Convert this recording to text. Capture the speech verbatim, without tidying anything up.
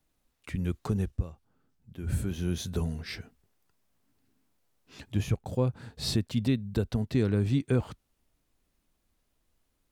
Tu ne connais pas de faiseuse d'anges. De surcroît, cette idée d'attenter à la vie heurte